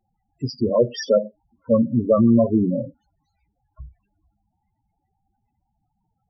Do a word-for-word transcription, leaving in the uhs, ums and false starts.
ist die Hauptstadt von San Marino.